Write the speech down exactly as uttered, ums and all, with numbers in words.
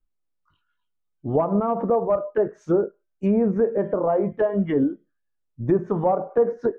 One of the vertex is at right angle. This vertex